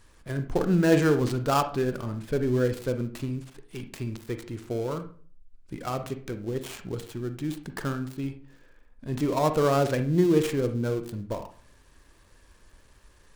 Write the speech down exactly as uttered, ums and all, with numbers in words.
An important measure was adopted on February seventeenth, eighteen sixty-four, the object of which was to reduce the currency and to authorize a new issue of notes in bulk.